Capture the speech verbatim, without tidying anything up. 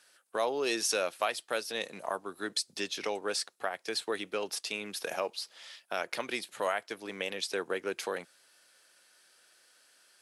Raul is uh, vice president in Arbor Group's digital risk practice, where he builds teams that helps uh, companies proactively manage their regulatory